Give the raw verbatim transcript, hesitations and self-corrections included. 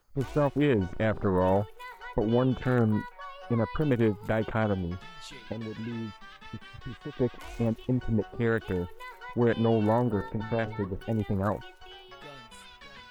itself is, after all, but one term in a primitive dichotomy, and would lose its specific and intimate character were it no longer contrasted with anything else.